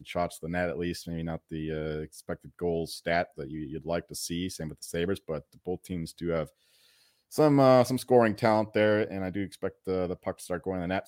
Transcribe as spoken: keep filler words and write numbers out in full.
shots than that, at least. Maybe not the uh, expected goals stat that you, you'd like to see. Same with the Sabres, but both teams do have some uh, some scoring talent there, and I do expect the, the puck to start going in the net